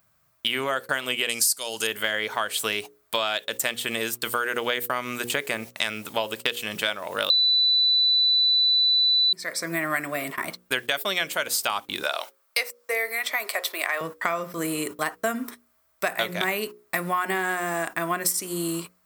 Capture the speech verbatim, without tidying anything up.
You are currently getting scolded very harshly, but attention is diverted away from the chicken and, well, the kitchen in general, really. So I'm going to run away and hide. They're definitely going to try to stop you, though. If they're going to try and catch me, I will probably let them. But okay. I might, I want to, I want to see